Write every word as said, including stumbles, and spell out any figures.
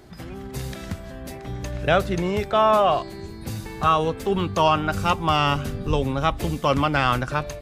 แล้วทีนี้ก็เอาตุ้มตอนนะครับมาลงนะครับตุ้มตอนมะนาวนะครับ